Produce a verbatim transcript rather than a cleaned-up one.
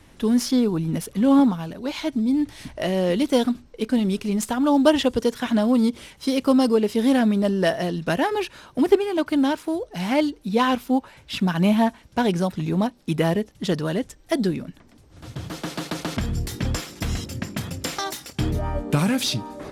تونسي واللي نسالوهم على واحد من لي تيرم ايكونوميك اللي نستعملوهم برشا بوتيتر احنا هوني في ايكوماغ ولا في غيرها من البرامج، وماذا بينا لو كنا نعرفوا هل يعرفوا ايش معناها باغ اكزومبل اليوم اداره جدوله الديون. تعرفشي